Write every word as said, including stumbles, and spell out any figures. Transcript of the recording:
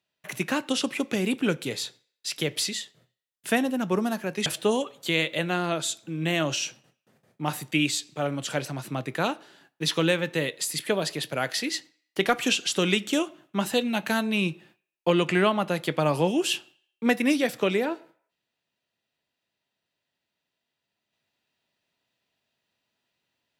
πρακτικά τόσο πιο περίπλοκες σκέψεις φαίνεται να μπορούμε να κρατήσουμε. Αυτό και ένας νέος μαθητής, παραδείγματος χάρη στα μαθηματικά, δυσκολεύεται στις πιο βασικές πράξεις και κάποιος στο λύκειο μαθαίνει να κάνει ολοκληρώματα και παραγόγους με την ίδια ευκολία.